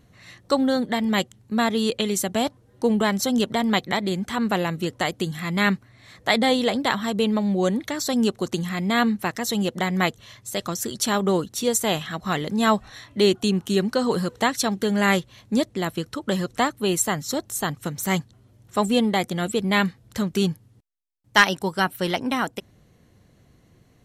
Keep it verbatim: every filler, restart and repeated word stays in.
Công nương Đan Mạch Marie Elizabeth cùng đoàn doanh nghiệp Đan Mạch đã đến thăm và làm việc tại tỉnh Hà Nam. Tại đây, lãnh đạo hai bên mong muốn các doanh nghiệp của tỉnh Hà Nam và các doanh nghiệp Đan Mạch sẽ có sự trao đổi, chia sẻ, học hỏi lẫn nhau để tìm kiếm cơ hội hợp tác trong tương lai, nhất là việc thúc đẩy hợp tác về sản xuất sản phẩm xanh. Phóng viên Đài Tiếng nói Việt Nam thông tin. Tại cuộc gặp với lãnh đạo tỉnh